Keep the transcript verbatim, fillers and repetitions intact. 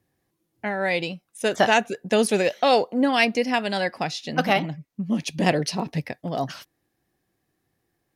Alrighty. So, so that's, those were the, oh, no, I did have another question. Okay. On a much better topic. Well,